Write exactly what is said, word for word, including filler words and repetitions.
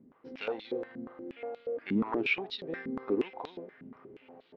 Стою и машу тебе руку.